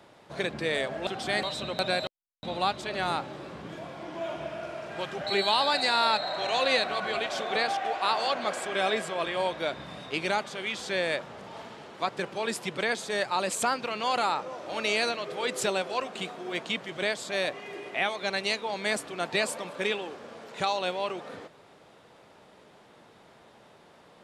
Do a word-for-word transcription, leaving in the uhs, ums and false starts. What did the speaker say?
Pokrete, ulazučenje, došlo do kada je do povlačenja, kod uplivavanja, Koroli je dobio ličnu grešku, a odmah su realizovali ovog igrača više vaterpolisti Breše. Alessandro Nora, on je jedan od dvojice levorukih u ekipi Breše. Evo ga na njegovom mestu na desnom krilu kao levoruk.